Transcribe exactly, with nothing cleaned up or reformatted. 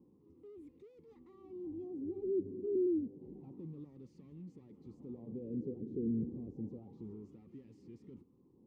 He's good and you're very funny. I think a lot of songs, like just a lot of uh, interaction, past interactions and stuff, yes, it's good.